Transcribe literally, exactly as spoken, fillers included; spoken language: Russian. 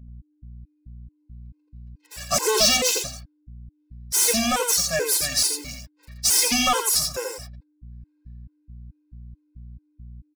Семнадцатая сессия. Семнадцатая.